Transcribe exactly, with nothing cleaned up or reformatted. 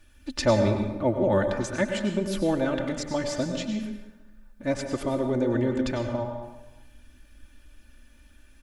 Tell me, a warrant has actually been sworn out against my son, Chief? Asked the father when they were near the town hall.